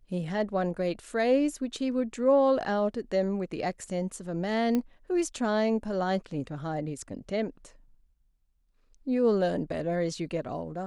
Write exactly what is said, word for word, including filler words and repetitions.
He had one great phrase which he would drawl out at them with the accents of a man who is trying politely to hide his contempt. "You'll learn better as you get older."